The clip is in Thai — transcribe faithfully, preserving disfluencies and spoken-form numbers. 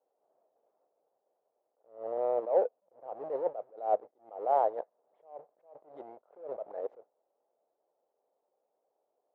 เออแล้วผมถามนิดนึงว่าแบบเวลาไปกินหม่าล่าเงี้ยชอบชอบกินเครื่องแบบไหนสุด